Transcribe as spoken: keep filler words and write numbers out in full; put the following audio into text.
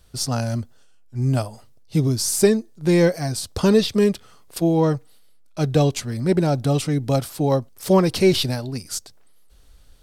Islam. No. He was sent there as punishment for adultery. Maybe not adultery, but for fornication at least.